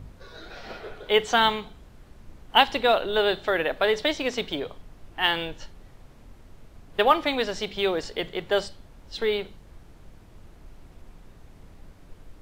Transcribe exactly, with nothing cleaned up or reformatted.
It's um, I have to go a little bit further there, but it's basically a C P U. And the one thing with a C P U is it, it does three